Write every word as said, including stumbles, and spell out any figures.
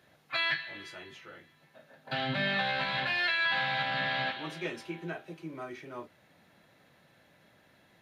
on the same string. Once again, it's keeping that picking motion of